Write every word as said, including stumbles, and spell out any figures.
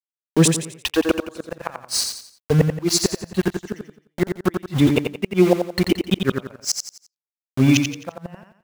We're to the doors of the house. The minute we step into the street, you're free to do anything you want to get either of us. Will you check on that?